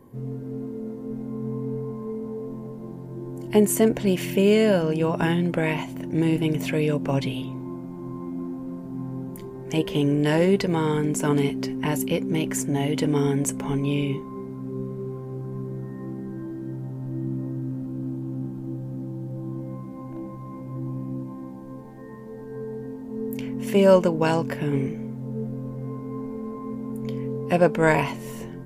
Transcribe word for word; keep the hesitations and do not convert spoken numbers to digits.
And simply feel your own breath moving through your body, making no demands on it as it makes no demands upon you. Feel the welcome of a breath